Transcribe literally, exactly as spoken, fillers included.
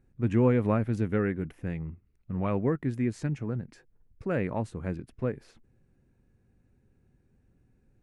The joy of life is a very good thing, and while work is the essential in it, play also has its place.